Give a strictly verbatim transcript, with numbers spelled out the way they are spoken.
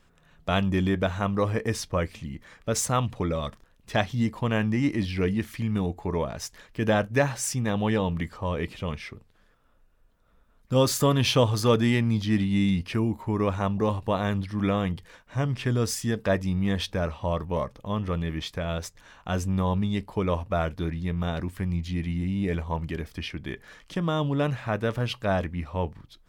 بندله به همراه اسپایک لی و سم پولارد تهیه کننده اجرایی فیلم اوکورو است که در ده سینمای آمریکا اکران شد. داستان شاهزاده نیجریه‌ای که اوکورو همراه با اندرو لانگ هم کلاسی قدیمیش در هاروارد آن را نوشته است، از نامه کلاهبرداری معروف نیجریه‌ای الهام گرفته شده که معمولاً هدفش غربی ها بود.